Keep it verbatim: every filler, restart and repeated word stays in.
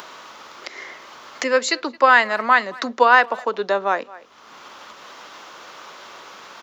Ты вообще тупая, нормально, тупая, походу, давай.